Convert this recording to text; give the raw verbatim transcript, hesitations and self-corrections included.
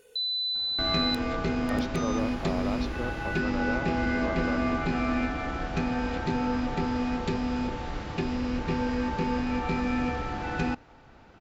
Es troba a Alaska, el Canadà i l'Antàrtida.